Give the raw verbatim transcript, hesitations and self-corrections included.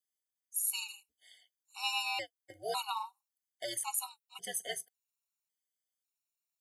Sí. Eh, bueno, es hace muchas es